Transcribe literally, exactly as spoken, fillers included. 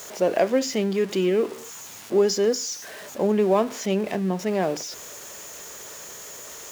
that everything you deal with is only one thing and nothing else.